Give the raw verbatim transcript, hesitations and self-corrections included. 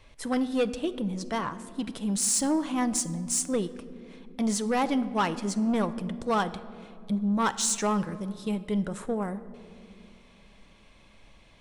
So when he had taken his bath, he became so handsome and sleek, and as red and white as milk and blood, and much stronger than he had been before.